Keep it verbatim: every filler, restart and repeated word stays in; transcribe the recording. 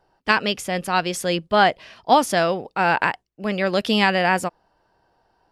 That makes sense, obviously. But also, uh, when you're looking at it as a